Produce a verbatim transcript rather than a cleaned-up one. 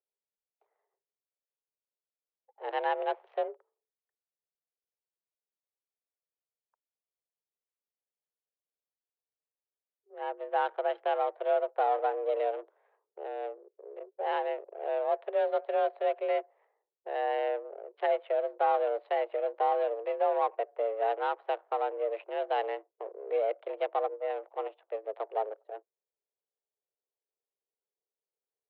Eren abi nasılsın? Ya biz de arkadaşlarla oturuyorduk da oradan geliyorum. Ee, biz de yani e, oturuyoruz oturuyoruz sürekli e, çay içiyoruz dağılıyoruz çay içiyoruz dağılıyoruz. Biz de o muhabbetteyiz ya ne yapsak falan diye düşünüyoruz da hani bir etkinlik yapalım diye konuştuk biz de toplandıkça.